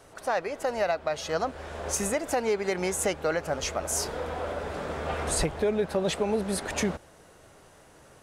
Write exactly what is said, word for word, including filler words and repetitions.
Kutay Bey'i tanıyarak başlayalım. Sizleri tanıyabilir miyiz, sektörle tanışmanız? Sektörle tanışmamız, biz küçük